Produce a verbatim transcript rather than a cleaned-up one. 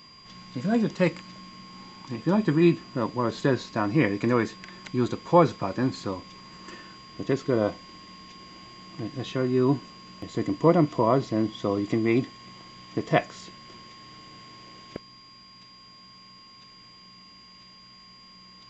If you like to take, if you like to read uh, what it says down here, you can always use the pause button. So we're just gonna I'll show you, so you can put on pause, and so you can read the text.